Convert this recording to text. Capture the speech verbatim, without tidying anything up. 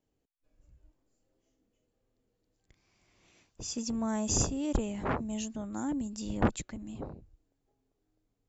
седьмая серия между нами девочками